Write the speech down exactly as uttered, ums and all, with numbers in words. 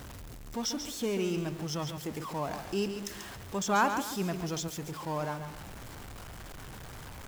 πόσο τυχερή είμαι που ζω σε αυτή τη χώρα ή πόσο άτυχη είμαι που ζω σε αυτή τη χώρα.